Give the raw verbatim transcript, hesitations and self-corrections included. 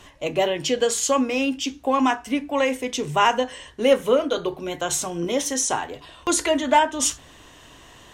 é garantida somente com a matrícula efetivada, levando a documentação necessária. Os candidatos